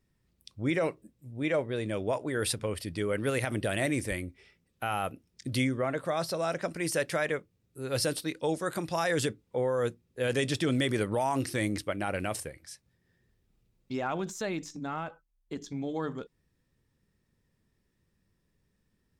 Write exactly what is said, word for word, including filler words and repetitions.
we don't we don't really know what we were supposed to do and really haven't done anything. Um, do you run across a lot of companies that try to essentially over comply, or is it, or are they just doing maybe the wrong things but not enough things? Yeah, I would say it's not. It's more of a